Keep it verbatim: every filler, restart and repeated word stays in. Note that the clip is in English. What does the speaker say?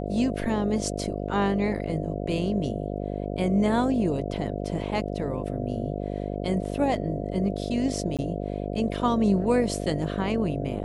You promised to honor and obey me, and now you attempt to hector over me, and threaten and accuse me, and call me worse than a highwayman.